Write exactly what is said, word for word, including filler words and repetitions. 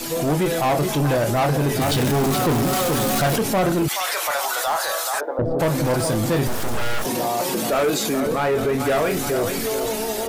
Covid ஆபத்துள்ள நாடுகளுக்கு செல்வோருக்கும் கட்டுப்பாடுகள் Those who may have been going to